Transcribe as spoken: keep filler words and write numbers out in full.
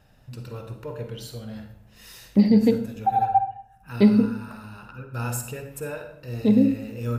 Ho trovato poche persone interessate a giocare a- al basket Mhm. e, e ho